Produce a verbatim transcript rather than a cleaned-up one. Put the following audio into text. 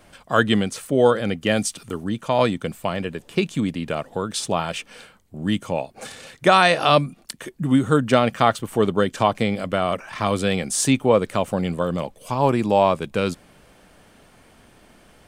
arguments for and against the recall. You can find it at kqed.org slash recall. Guy, um, we heard John Cox before the break talking about housing and CEQA, the California Environmental Quality Law that does